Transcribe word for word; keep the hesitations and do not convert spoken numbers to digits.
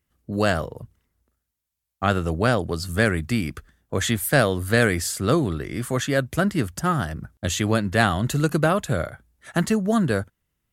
well. Either the well was very deep, or she fell very slowly, for she had plenty of time as she went down to look about her, and to wonder